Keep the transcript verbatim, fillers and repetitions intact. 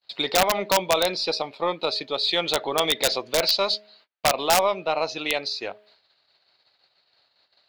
explicàvem com València s'enfronta a situacions econòmiques adverses, parlàvem de resiliència.